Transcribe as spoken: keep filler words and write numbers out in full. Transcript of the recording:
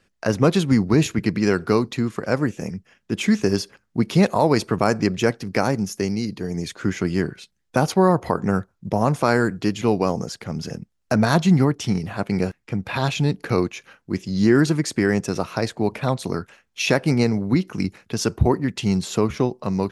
As much as we wish we could be their go-to for everything, the truth is we can't always provide the objective guidance they need during these crucial years. That's where our partner, Bonfire Digital Wellness, comes in. Imagine your teen having a compassionate coach with years of experience as a high school counselor checking in weekly to support your teen's social, emotional,